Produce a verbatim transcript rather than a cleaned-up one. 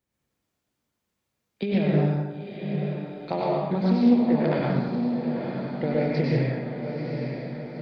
Iya, kalau masih udah udah rajin ya.